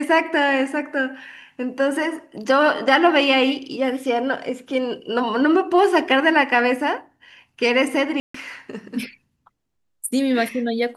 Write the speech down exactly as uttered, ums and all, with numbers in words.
Exacto, exacto. Entonces yo ya lo veía ahí y ya decía, no, es que no, no me puedo sacar de la cabeza que eres Cedric. Sí, me imagino ya